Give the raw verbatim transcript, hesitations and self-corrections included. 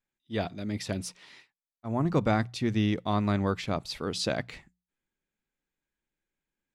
Yeah, that makes sense. I want to go back to the online workshops for a sec.